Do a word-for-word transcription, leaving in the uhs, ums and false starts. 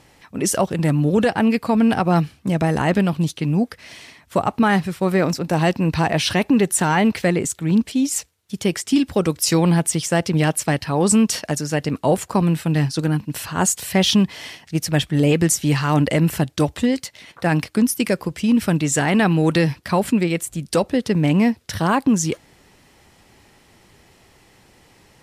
und ist auch in der Mode angekommen, aber ja beileibe noch nicht genug. Vorab mal, bevor wir uns unterhalten, ein paar erschreckende Zahlen. Quelle ist Greenpeace. Die Textilproduktion hat sich seit dem Jahr zweitausend, also seit dem Aufkommen von der sogenannten Fast Fashion, wie zum Beispiel Labels wie H und M, verdoppelt. Dank günstiger Kopien von Designermode kaufen wir jetzt die doppelte Menge, tragen sie